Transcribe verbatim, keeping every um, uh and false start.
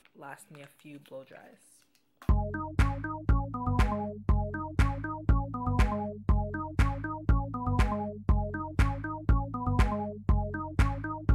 last me a few blow dries.